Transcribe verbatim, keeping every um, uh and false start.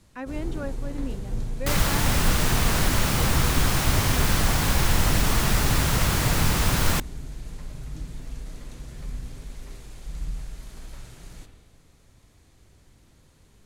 I ran joyfully to meet him, very glad.